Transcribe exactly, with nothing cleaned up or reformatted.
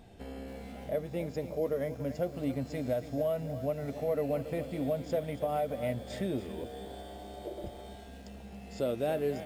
Everything's in quarter increments. Hopefully you can see that's one, one and a quarter, one fifty, one seventy-five, and two. So that is